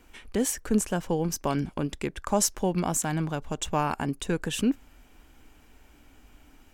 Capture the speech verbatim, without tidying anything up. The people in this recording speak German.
des Künstlerforums Bonn und gibt Kostproben aus seinem Repertoire an türkischen